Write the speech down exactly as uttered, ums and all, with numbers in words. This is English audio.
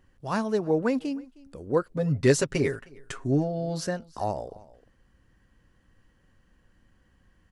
While they were winking, the workmen disappeared, tools and all.